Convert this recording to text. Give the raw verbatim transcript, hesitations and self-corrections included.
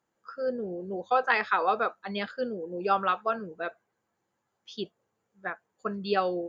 คือหนู หนูเข้าใจค่ะว่าแบบอันเนี้ยคือหนู หนูยอมรับว่าหนูแบบผิดแบบคนเดียว